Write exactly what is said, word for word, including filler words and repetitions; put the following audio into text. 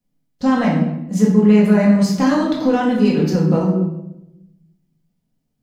Plamen, заболеваемостта от коронавируса в България